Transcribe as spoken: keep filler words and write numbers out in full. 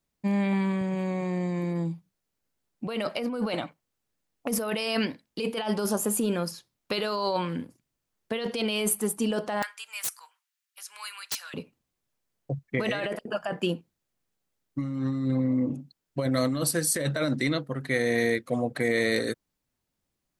Mm, bueno, es muy bueno. Es sobre mm, literal dos asesinos, pero, mm, pero tiene este estilo tarantinesco. Es muy, muy chévere. Ok. Bueno, ahora te toca a ti. Mm, bueno, no sé si es Tarantino porque como que